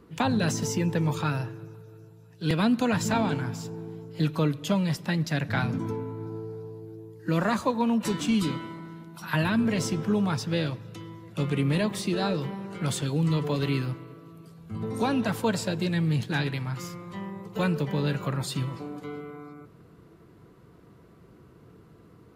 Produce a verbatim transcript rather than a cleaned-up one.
La espalda se siente mojada. Levanto las sábanas, el colchón está encharcado. Lo rajo con un cuchillo, alambres y plumas veo. Lo primero oxidado, lo segundo podrido. Cuánta fuerza tienen mis lágrimas, cuánto poder corrosivo.